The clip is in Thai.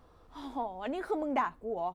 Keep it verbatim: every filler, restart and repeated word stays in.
อ๋อนี่คือมึงด่ากูเหรอ